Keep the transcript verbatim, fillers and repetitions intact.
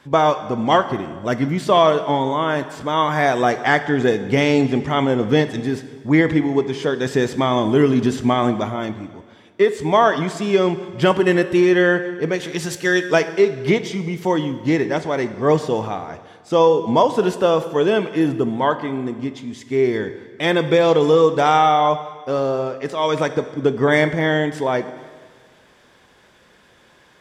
about the marketing. Like if you saw it online, Smile had like actors at games and prominent events and just weird people with the shirt that said Smile on, literally just smiling behind people. It's smart. You see them jumping in the theater. It makes sure it's a scary, like it gets you before you get it. That's why they grow so high. So most of the stuff for them is the marketing to get you scared. Annabelle, the little doll, uh, it's always like the, the grandparents, like,